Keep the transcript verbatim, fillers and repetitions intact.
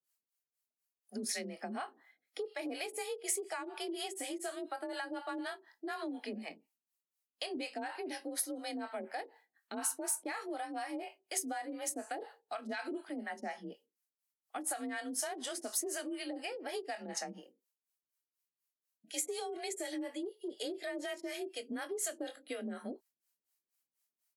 दूसरे ने कहा कि पहले से ही किसी काम के लिए सही समय पता लगा पाना नामुमकिन है। इन बेकार के ढकोसलों में ना पड़कर आसपास क्या हो रहा है इस बारे में सतर्क और जागरूक रहना चाहिए और समयानुसार जो सबसे जरूरी लगे वही करना चाहिए। किसी और ने सलाह दी कि एक राजा चाहे कितना भी सतर्क क्यों ना हो,